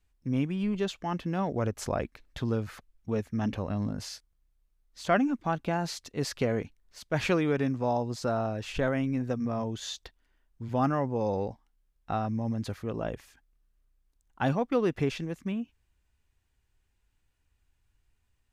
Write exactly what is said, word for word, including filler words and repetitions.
Maybe you just want to know what it's like to live with mental illness. Starting a podcast is scary, especially when it involves uh, sharing the most vulnerable uh, moments of your life. I hope you'll be patient with me.